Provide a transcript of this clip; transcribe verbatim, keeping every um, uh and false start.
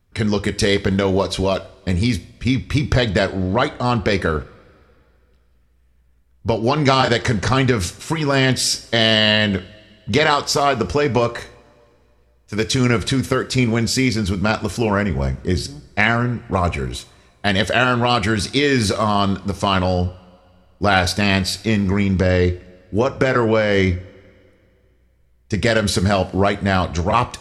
can look at tape and know what's what. And he's he he pegged that right on Baker. But one guy that could kind of freelance and get outside the playbook to the tune of two thirteen-win seasons with Matt LaFleur anyway is Aaron Rodgers. And if Aaron Rodgers is on the final last dance in Green Bay, what better way to get him some help right now? Dropped